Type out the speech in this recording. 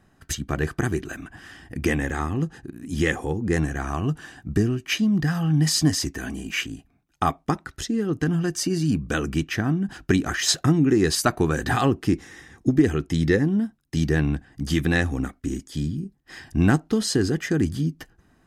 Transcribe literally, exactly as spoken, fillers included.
v případech pravidlem. Generál, jeho generál, byl čím dál nesnesitelnější. A pak přijel tenhle cizí Belgičan, prý až z Anglie z takové dálky, uběhl týden, týden divného napětí, na to se začaly dít